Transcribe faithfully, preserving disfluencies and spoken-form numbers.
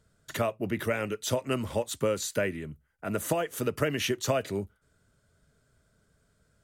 Cup will be crowned at Tottenham Hotspur Stadium, and the fight for the Premiership title